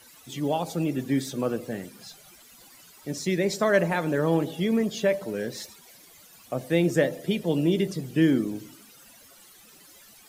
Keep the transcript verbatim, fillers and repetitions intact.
is you also need to do some other things. And see, they started having their own human checklist of things that people needed to do